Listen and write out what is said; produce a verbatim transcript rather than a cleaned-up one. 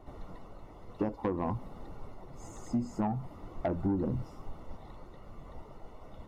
quatre-vingts, six cents à Doullens